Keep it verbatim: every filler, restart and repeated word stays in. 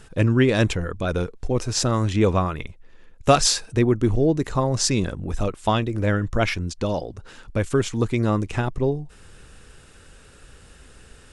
and re-enter by the Porta San Giovanni. Thus, they would behold the Colosseum without finding their impressions dulled, by first looking on the Capitol,